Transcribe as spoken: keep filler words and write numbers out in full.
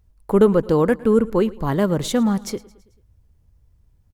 குடும்பத்தோட டூர் போய் பல வருஷம் ஆச்சு.